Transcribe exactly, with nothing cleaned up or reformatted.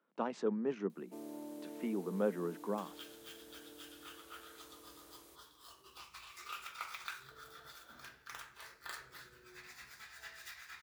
die so miserably to feel the murderer's grasp.